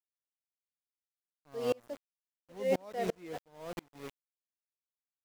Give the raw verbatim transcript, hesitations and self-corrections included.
तो ये सब वो बहुत इजी है, बहुत इजी है।